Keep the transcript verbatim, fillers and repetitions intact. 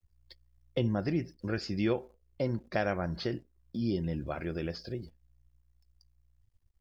En Madrid residió en Carabanchel y en el barrio de La Estrella.